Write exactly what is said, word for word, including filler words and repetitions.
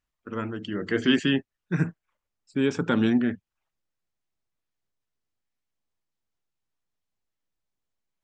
Perdón, me equivoqué. Sí, sí. Sí, ese también que